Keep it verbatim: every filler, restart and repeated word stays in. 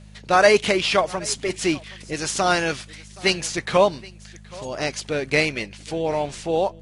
That A K shot from Spitty is a sign of things to come for Expert Gaming. Four on four.